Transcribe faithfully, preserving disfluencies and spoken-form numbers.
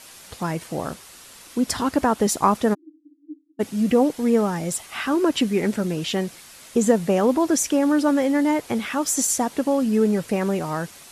applied for. We talk about this often, but you don't realize how much of your information is available to scammers on the internet and how susceptible you and your family are